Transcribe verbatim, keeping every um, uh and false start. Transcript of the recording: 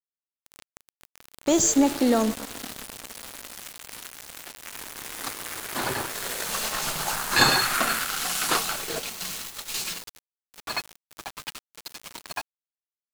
Песня «Клен».